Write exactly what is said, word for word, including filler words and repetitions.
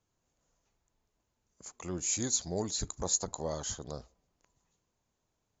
включить мультик простоквашино